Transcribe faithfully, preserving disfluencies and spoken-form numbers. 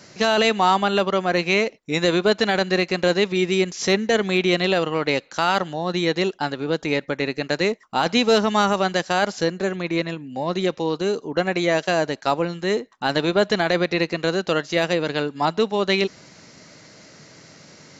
அதிகாலை மாமல்லபுரம் அருகே இந்த விபத்து நடந்திருக்கின்றது. வீதியின் சென்டர் மீடியனில் அவர்களுடைய கார் மோதியதில் அந்த விபத்து ஏற்பட்டிருக்கின்றது. அதிவேகமாக வந்த கார் சென்டர் மீடியனில் மோதிய போது உடனடியாக அது கவிழ்ந்து அந்த விபத்து நடைபெற்றிருக்கின்றது. தொடர்ச்சியாக இவர்கள் மது போதையில்